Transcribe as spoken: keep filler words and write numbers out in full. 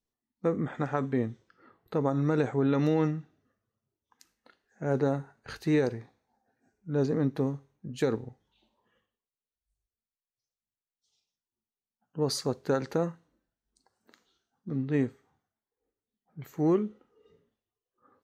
ما احنا حابين. طبعا الملح والليمون هذا اختياري، لازم انتو تجربوا. الوصفة الثالثة بنضيف الفول